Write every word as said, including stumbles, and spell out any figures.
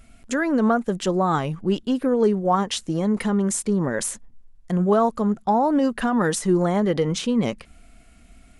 During the month of July, we eagerly watched the incoming steamers and welcomed all newcomers who landed in Chinook.